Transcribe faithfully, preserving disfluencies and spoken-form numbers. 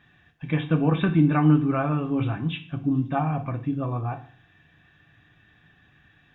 Aquesta borsa tindrà una durada de dos anys, a comptar a partir de la dat.